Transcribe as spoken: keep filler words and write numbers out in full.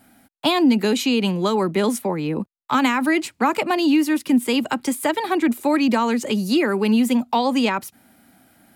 and negotiating lower bills for you. On average, Rocket Money users can save up to seven hundred forty dollars a year when using all the app's